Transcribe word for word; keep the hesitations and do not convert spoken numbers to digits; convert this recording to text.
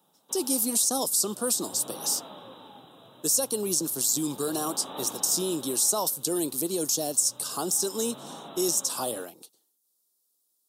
to give yourself some personal space. The second reason for Zoom burnout is that seeing yourself during video chats constantly is tiring.